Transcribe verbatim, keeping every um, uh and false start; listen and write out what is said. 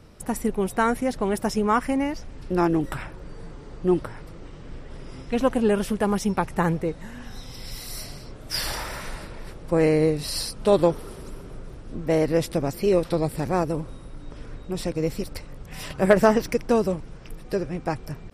¿Estas circunstancias, con estas imágenes? No, nunca, nunca. ¿Qué es lo que le resulta más impactante? Pues todo. Ver esto vacío, todo cerrado. No sé qué decirte. La verdad es que todo, todo me impacta.